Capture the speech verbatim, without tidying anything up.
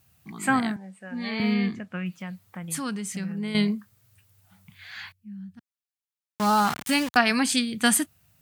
もんね。そうなんですよね、うん、ちょっと浮いちゃったり、そうですよね。いやは前回もし出せ